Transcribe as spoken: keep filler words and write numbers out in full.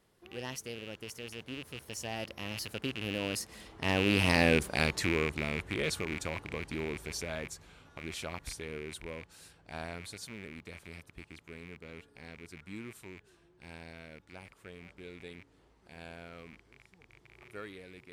We'll ask David about this. There's a beautiful facade. Uh, so for people who know us, uh, we have a tour of Louth P S where we talk about the old facades of the shops there as well. Um, so it's something that we definitely have to pick his brain about. Uh, but it's a beautiful uh, black framed building, um, very elegant.